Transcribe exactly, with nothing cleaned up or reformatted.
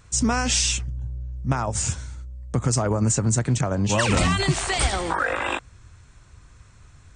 Smash mouth, because I won the seven second challenge. Well done.